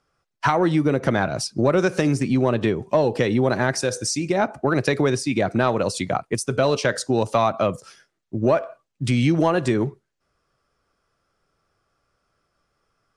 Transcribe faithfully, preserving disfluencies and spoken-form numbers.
How are you going to come at us? What are the things that you want to do? Oh, okay. You want to access the C gap? We're going to take away the C gap. Now what else you got? It's the Belichick school of thought of what do you want to do?